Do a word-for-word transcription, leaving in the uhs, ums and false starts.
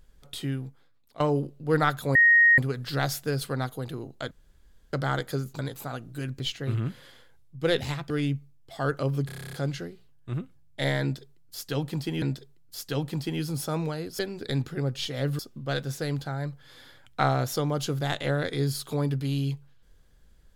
to, oh, we're not going to address this. We're not going to uh, about it because then it's not a good history. Mm-hmm. But it happened part of the country mm-hmm. and still continues and still continues in some ways and, and pretty much every, but at the same time, uh, so much of that era is going to be